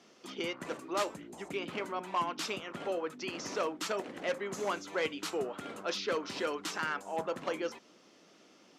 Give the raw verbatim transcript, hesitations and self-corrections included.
hit the flow. You can hear them all chanting for a D so dope. Everyone's ready for a show, show time. All the players